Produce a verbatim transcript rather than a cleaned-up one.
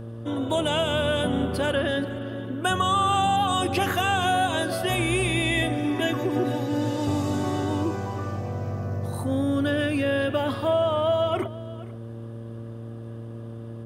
بلندتره به ما که خسته ایم بگو، خونه بهار